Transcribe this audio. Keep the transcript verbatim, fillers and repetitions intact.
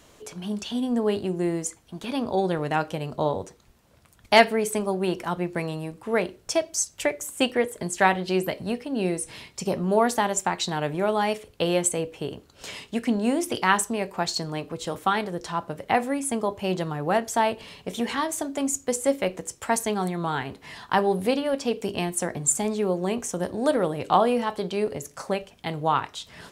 to maintaining the weight you lose and getting older without getting old. Every single week, I'll be bringing you great tips, tricks, secrets, and strategies that you can use to get more satisfaction out of your life ASAP. You can use the Ask Me a Question link, which you'll find at the top of every single page on my website, if you have something specific that's pressing on your mind. I will videotape the answer and send you a link so that literally all you have to do is click and watch.